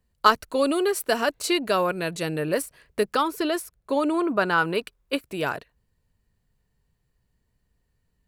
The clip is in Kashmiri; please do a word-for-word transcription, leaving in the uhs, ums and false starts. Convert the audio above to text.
اَتھ قونوٗنَس تحت چھِ گورنر جنرلس تہٕ کونسلس قونوٗن بناونٕکۍ اختیار۔